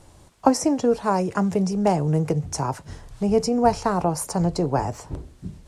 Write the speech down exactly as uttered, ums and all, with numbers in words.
Oes unrhyw rhai am fynd i mewn yn gyntaf, neu ydy'n well aros tan y diwedd?